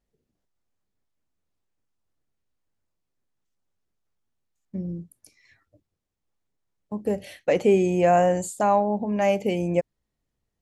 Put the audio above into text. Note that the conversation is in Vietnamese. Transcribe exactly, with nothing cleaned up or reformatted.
Ừ. Ok, vậy thì ờ, sau hôm nay thì nhớ